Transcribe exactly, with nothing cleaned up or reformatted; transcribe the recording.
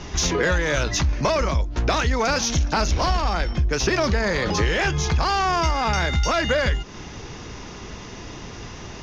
Experience. Moto dot U S has live casino games. It's time. Play big.